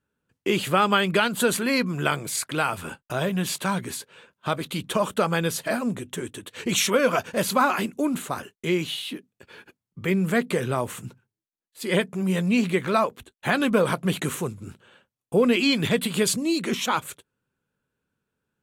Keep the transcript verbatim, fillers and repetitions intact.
Ich war mein ganzes Leben lang Sklave. Eines Tages habe ich die Tochter meines Herrn getötet. Ich schwöre, es war ein Unfall. Ich bin weggelaufen. Sie hätten mir nie geglaubt. Hannibal hat mich gefunden. Ohne ihn hätte ich es nie geschafft.